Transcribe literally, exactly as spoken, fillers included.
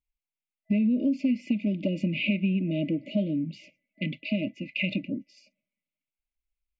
There were also several dozen heavy marble columns and parts of catapults.